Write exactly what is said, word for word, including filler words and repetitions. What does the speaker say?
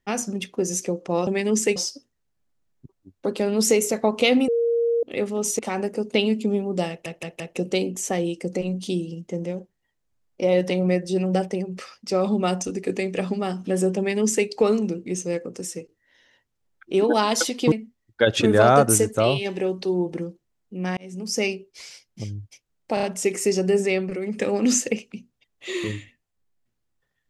máximo de coisas que eu posso. Também não sei, porque eu não sei se a qualquer minuto eu vou ser cada que eu tenho que me mudar, tá, tá, tá, que eu tenho que sair, que eu tenho que ir, entendeu? E aí eu tenho medo de não dar tempo de eu arrumar tudo que eu tenho pra arrumar, mas eu também não sei quando isso vai acontecer. Eu acho que por volta de Gatilhadas e tal. setembro, outubro, mas não sei. Hum, Pode ser que seja dezembro, então eu não sei. sim.